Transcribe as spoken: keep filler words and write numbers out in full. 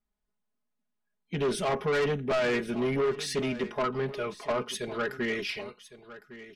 It is operated by the New York City Department of Parks and Recreation.